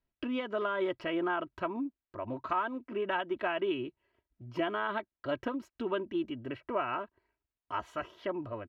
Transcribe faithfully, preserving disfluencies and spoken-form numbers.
राष्ट्रियदलाय चयनार्थं प्रमुखान् क्रीडाधिकारी जनाः कथं स्तुवन्ति इति दृष्ट्वा असह्यं भवति।